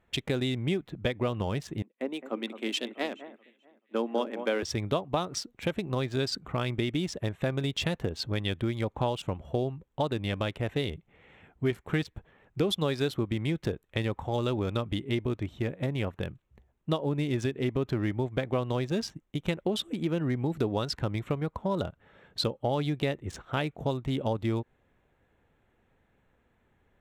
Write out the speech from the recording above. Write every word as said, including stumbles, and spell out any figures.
Magically mute background noise in any communication app. No more embarrassing dog barks, traffic noises, crying babies, and family chatters when you're doing your calls from home or the nearby cafe. With Krisp, those noises will be muted and your caller will not be able to hear any of them. Not only is it able to remove background noises, it can also even remove the ones coming from your caller. So all you get is high quality audio